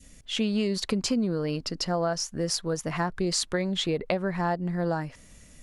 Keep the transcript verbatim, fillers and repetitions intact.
She used continually to tell us this was the happiest spring she had ever had in her life.